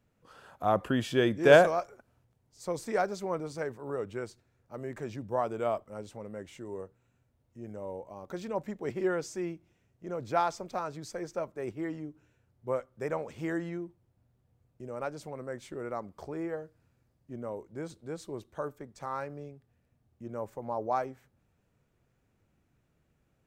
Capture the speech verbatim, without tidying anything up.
I appreciate yeah, that. So, I, so, see, I just wanted to say for real, just, I mean, because you brought it up, and I just want to make sure, you know, because, uh, you know, people hear or see, you know, Josh, sometimes you say stuff, they hear you, but they don't hear you, you know, and I just want to make sure that I'm clear. You know, this, this was perfect timing, you know, for my wife.